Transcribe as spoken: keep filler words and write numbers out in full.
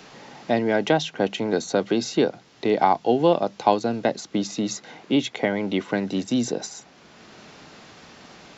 And we are just scratching the surface here. There are over a thousand bat species, each carrying different diseases.